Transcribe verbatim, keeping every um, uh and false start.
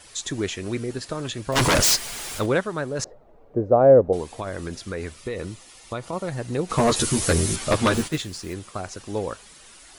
tuition, we made astonishing progress, and whatever my less desirable requirements may have been, my father had no cause to complain of my deficiency in classic lore.